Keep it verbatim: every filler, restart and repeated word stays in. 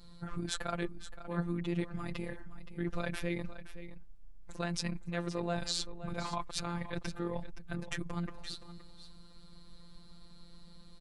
Who's got it, or who did it, my dear, replied Fagin, glancing, nevertheless, with a hawk's eye at the girl and the two bundles.